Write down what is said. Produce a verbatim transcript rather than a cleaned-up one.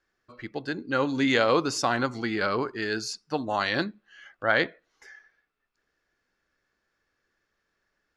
people didn't know, Leo, the sign of Leo is the lion, right?